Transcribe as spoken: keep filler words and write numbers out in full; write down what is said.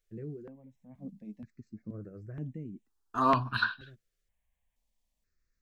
العلو ده، وانا الصراحه بقيت افكس الحوار ده، قصدي هتضايق اه. حاجه